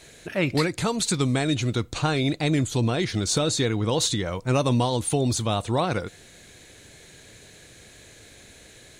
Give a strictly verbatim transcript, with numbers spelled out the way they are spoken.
Eight. When it comes to the management of pain and inflammation associated with osteo and other mild forms of arthritis,